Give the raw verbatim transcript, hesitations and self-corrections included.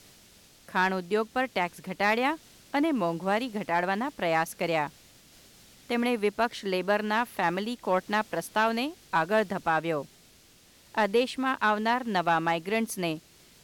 ખાણ ઉદ્યોગ પર ટેક્સ ઘટાડ્યા અને મોંઘવારી ઘટાડવાના પ્રયાસ કર્યા. તેમણે વિપક્ષ લેબરના ફેમિલી કોર્ટના પ્રસ્તાવને આગળ ધપાવ્યો. આ દેશમાં આવનાર નવા માઇગ્રન્ટ્સને